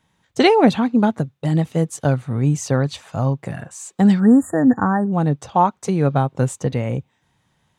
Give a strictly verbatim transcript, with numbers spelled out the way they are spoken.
Today, we're talking about the benefits of research focus. And the reason I want to talk to you about this today